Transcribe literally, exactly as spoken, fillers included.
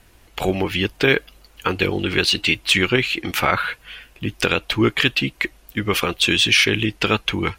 Promovierte an der Universität Zürich im Fach Literaturkritik über französische Literatur.